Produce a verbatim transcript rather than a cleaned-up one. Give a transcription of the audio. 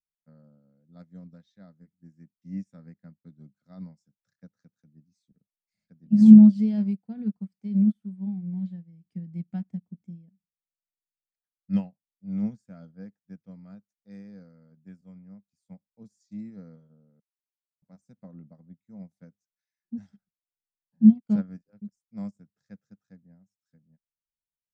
Heu, la viande hachée avec des épices, avec un peu de gras, non, c'est très, très, très délicieux, très Vous délicieux. mangez avec quoi le kofté? Nous, souvent, on mange avec, heu, des pâtes à côté, heu. Non, nous, c'est avec des tomates et heu, des oignons qui sont aussi, heu, passés par le barbecue, en fait. OK. Ça D'accord. veut dire que Mmh. c non, c'est très, très, très bien, c'est très bien.